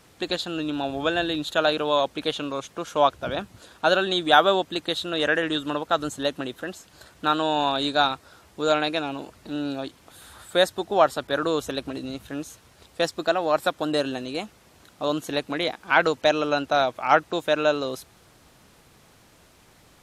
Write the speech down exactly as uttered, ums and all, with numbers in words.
Application ನಿಮ್ಮ ಮೊಬೈಲ್ನಲ್ಲಿ install ಆಗಿರುವ ಅಪ್ಲಿಕೇಶನ್ ಅಷ್ಟು ಶೋ ಆಗ್ತವೆ. ಅದರಲ್ಲಿ ನೀವು ಯಾವ್ಯಾವ ಅಪ್ಲಿಕೇಶನ್ ಎರಡೆರಡು ಯೂಸ್ ಮಾಡಬೇಕು ಅದನ್ನು ಸೆಲೆಕ್ಟ್ ಮಾಡಿ ಫ್ರೆಂಡ್ಸ್. ನಾನು ಈಗ ಉದಾಹರಣೆಗೆ ನಾನು ಫೇಸ್ಬುಕ್ಕು ವಾಟ್ಸಪ್ ಎರಡೂ ಸೆಲೆಕ್ಟ್ ಮಾಡಿದ್ದೀನಿ ಫ್ರೆಂಡ್ಸ್. ಫೇಸ್ಬುಕ್ಕಲ್ಲ ವಾಟ್ಸಪ್ ಒಂದೇ ಇರಲಿ ನನಗೆ, ಅದೊಂದು ಸೆಲೆಕ್ಟ್ ಮಾಡಿ ಆ್ಯಡ್ ಪ್ಯಾರಲಲ್ ಅಂತ ಆ್ಯಡ್ ಟು ಪ್ಯಾರಲಲ್